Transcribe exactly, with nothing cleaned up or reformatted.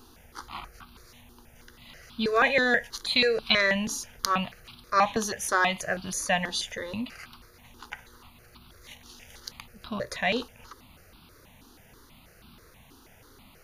You want your two ends on opposite sides of the center string. Pull it tight.